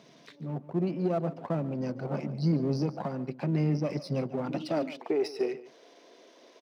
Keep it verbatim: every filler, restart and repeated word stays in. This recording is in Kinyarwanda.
Ni ukuri iyaba twamenyaga byibuze kwandika neza ikinyarwanda cyacu twese.